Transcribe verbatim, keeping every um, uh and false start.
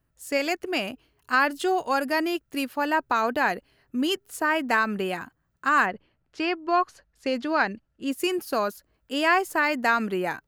ᱥᱮᱞᱮᱫ ᱢᱮ ᱟᱨᱡᱚ organic Triphala powder ᱢᱤᱛ ᱥᱟᱭ ᱫᱟᱢ ᱨᱮᱭᱟᱜ ᱟᱨ ᱪᱮᱯᱷᱵᱚᱥᱥ ᱥᱠᱤᱡᱣᱟᱱ ᱤᱥᱤᱱ ᱥᱚᱥ ᱮᱭᱟᱭ ᱥᱟᱭ ᱫᱟᱢ ᱨᱮᱭᱟᱜ ᱾